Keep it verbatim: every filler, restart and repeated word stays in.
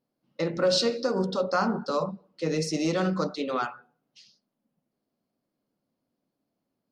El proyecto gustó tanto que decidieron continuar.